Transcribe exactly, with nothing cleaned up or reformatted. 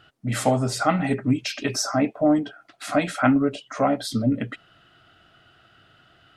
Before the sun had reached its high point, five hundred tribesmen appeared.